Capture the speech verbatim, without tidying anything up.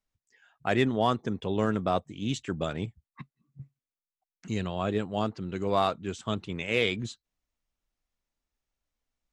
I didn't want them to learn about the Easter Bunny. You know, I didn't want them to go out just hunting eggs.